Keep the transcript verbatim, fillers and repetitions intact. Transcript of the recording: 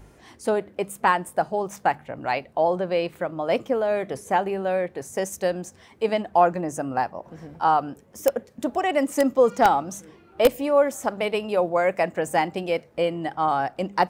So it, it spans the whole spectrum, right? All the way from molecular to cellular to systems, even organism level. Mm-hmm. um, so to put it in simple terms, if you're submitting your work and presenting it in, uh, in at